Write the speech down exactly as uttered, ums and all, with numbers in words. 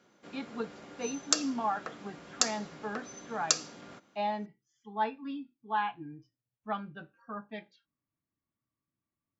It was faintly marked with transverse stripes and slightly flattened from the perfect